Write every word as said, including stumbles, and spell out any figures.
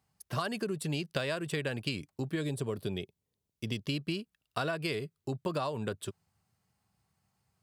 స్థానిక రుచిని తయారు చేయడానికి ఉపయోగించబడుతుంది, ఇది తీపి, అలాగే ఉప్పగా ఉండచ్చు.